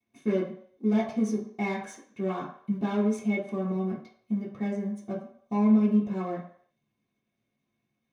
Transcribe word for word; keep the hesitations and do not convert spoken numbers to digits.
Fred let his axe drop and bowed his head for a moment in the presence of almighty power.